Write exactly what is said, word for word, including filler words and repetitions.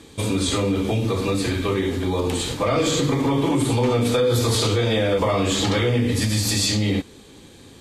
в населенных пунктах на территории Беларуси. По Барановичской прокуратуре установлено обстоятельства сожжения в Барановичском районе пятидесяти семи